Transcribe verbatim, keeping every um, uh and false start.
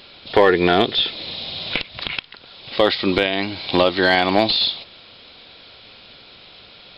Parting notes. First one being, love your animals.